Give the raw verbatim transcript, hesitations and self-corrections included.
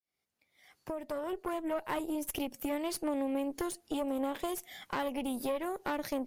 Por todo el pueblo hay inscripciones, monumentos y homenajes al guerrillero argentino.